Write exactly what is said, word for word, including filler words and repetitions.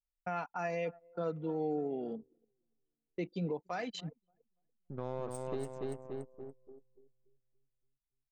a, a época do The King of Fight. Nossa, sim, sim, sim, sim.